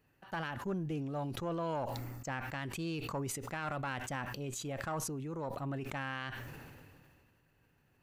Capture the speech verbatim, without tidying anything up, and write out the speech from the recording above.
ตลาดหุ้นดิ่งลงทั่วโลกจากการที่โควิด สิบเก้า ระบาดจากเอเชียเข้าสู่ยุโรปอเมริกา